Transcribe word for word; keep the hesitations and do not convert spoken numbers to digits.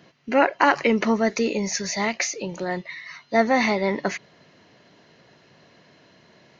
Brought up in poverty in Sussex, England, Lever had an affinity